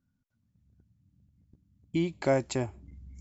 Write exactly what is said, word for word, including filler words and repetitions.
и катя